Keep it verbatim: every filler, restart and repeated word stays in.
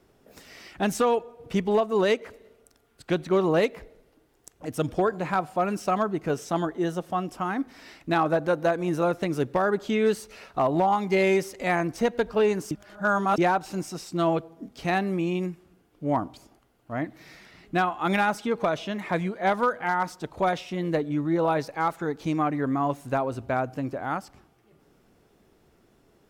And so people love the lake. It's good to go to the lake. It's important to have fun in summer because summer is a fun time. Now, that that, that means other things like barbecues, uh, long days, and typically in summer, the absence of snow can mean warmth, right? Now, I'm going to ask you a question. Have you ever asked a question that you realized after it came out of your mouth that was a bad thing to ask?